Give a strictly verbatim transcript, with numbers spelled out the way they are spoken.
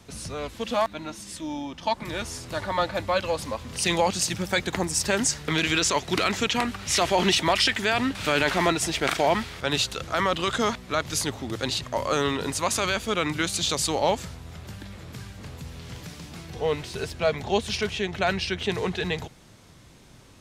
Das äh, Futter, wenn das zu trocken ist, dann kann man keinen Ball draus machen. Deswegen braucht es die perfekte Konsistenz, damit wir das auch gut anfüttern. Es darf auch nicht matschig werden, weil dann kann man es nicht mehr formen. Wenn ich einmal drücke, bleibt es eine Kugel. Wenn ich äh, ins Wasser werfe, dann löst sich das so auf. Und es bleiben große Stückchen, kleine Stückchen und in den